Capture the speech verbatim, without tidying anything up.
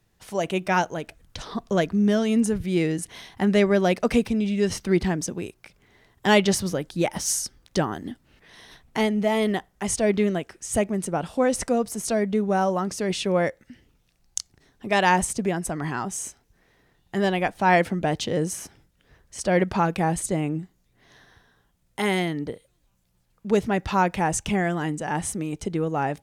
like it got like t- like millions of views, and they were like, okay, can you do this three times a week? And I just was like, yes, done. And then I started doing like segments about horoscopes. It started to do well. Long story short, I got asked to be on Summer House, and then I got fired from Betches, started podcasting, and with my podcast, Caroline's asked me to do a live